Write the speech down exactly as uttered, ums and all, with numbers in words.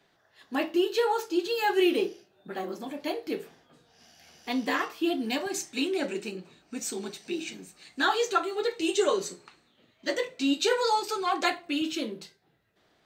My teacher was teaching every day, but I was not attentive. And that he had never explained everything with so much patience. Now he's talking about the teacher also. That the teacher was also not that patient.